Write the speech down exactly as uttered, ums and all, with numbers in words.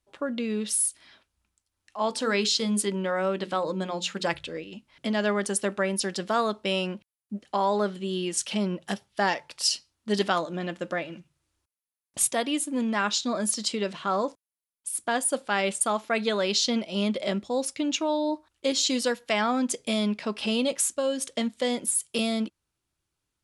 produce alterations in neurodevelopmental trajectory. In other words, as their brains are developing, all of these can affect the development of the brain. Studies in the National Institute of Health specify self-regulation and impulse control issues are found in cocaine-exposed infants and